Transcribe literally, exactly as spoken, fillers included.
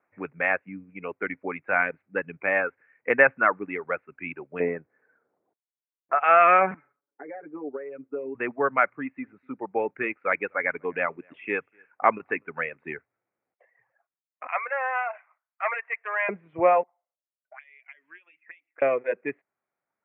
with Matthew, you know, thirty, forty times, letting him pass. And that's not really a recipe to win. Uh, I got to go Rams, though. They were my preseason Super Bowl pick, so I guess I got to go down with the ship. I'm going to take the Rams here. I'm going to I'm gonna take the Rams as well. I, I really think, though, that this